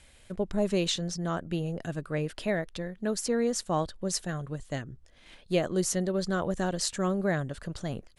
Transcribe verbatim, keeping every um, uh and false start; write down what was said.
privations not being of a grave character, no serious fault was found with them. Yet Lucinda was not without a strong ground of complaint.